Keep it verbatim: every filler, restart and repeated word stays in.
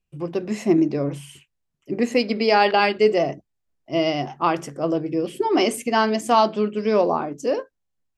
Burada büfe mi diyoruz? Büfe gibi yerlerde de e, artık alabiliyorsun ama eskiden mesela durduruyorlardı.